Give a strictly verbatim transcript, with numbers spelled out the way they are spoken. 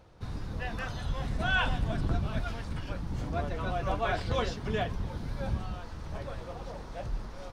Давай, давай, давай, проще, блядь.